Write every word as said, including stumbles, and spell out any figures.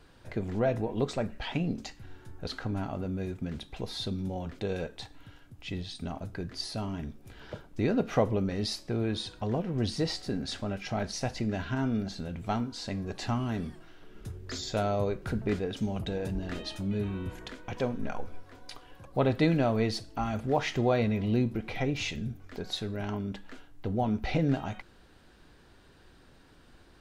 of red, what looks like paint has come out of the movement, plus some more dirt, which is not a good sign. The other problem is there was a lot of resistance when I tried setting the hands and advancing the time. So it could be there's more dirt in there, it's moved, I don't know. What I do know is I've washed away any lubrication that's around the one pin that I